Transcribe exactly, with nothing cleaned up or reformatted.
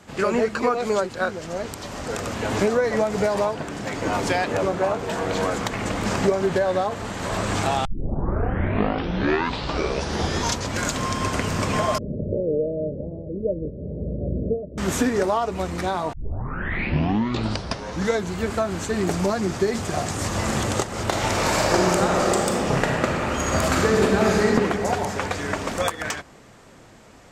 You don't so need to come up to me like that. Right? Hey Ray, you want to be bailed out? What's that? You want to bail? You want to be bailed out? Uh, the city a lot of money now. You guys are just on the city's money big time. You guys are not